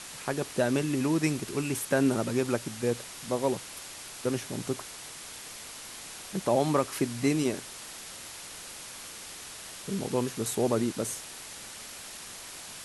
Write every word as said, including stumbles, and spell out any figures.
حاجه بتعمل لي لودنج تقول لي استنى انا بجيب لك الداتا. ده غلط، ده مش منطقي. انت عمرك في الدنيا، الموضوع مش بالصعوبه دي بس